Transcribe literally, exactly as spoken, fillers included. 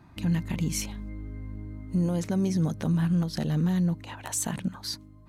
que una caricia. No es lo mismo tomarnos de la mano que abrazarnos.